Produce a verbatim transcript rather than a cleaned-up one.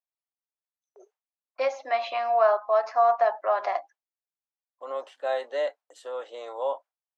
This machine will bottle the product. この機械で商品を